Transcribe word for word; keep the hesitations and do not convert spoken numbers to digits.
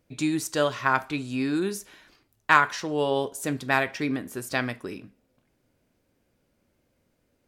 do still have to use actual symptomatic treatment systemically.